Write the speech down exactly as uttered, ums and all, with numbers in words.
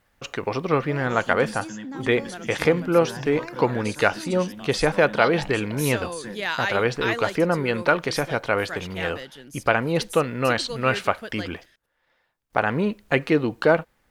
que vosotros os vienen a la cabeza de ejemplos de comunicación que se hace a través del miedo, a través de educación ambiental que se hace a través del miedo. Y para mí esto no es, no es factible. Para mí hay que educar